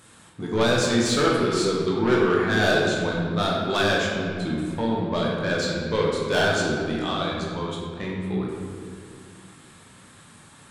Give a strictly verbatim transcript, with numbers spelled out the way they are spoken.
The glassy surface of the river has, when not lashed into foam by passing boats, dazzled the eyes most painfully.